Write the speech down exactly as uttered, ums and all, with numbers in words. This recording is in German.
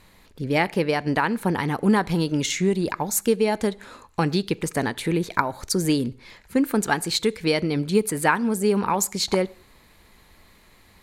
Die Werke werden dann von einer unabhängigen Jury ausgewertet und die gibt es dann natürlich auch zu sehen. fünfundzwanzig Stück werden im Diözesanmuseum ausgestellt.